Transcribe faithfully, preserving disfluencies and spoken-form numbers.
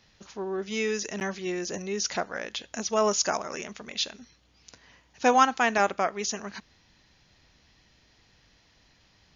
Look for reviews, interviews, and news coverage, as well as scholarly information. If I want to find out about recent